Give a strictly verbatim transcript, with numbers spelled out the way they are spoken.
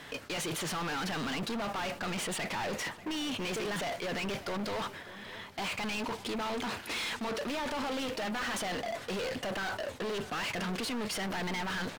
ja sit se some on semmoinen kiva paikka, missä sä käyt. Niin, niin sit se jotenkin tuntuu ehkä niinku kivalta. Mut vielä tuohon liittyen vähän sen, tota, liippaa ehkä tuohon kysymykseen tai menee vähän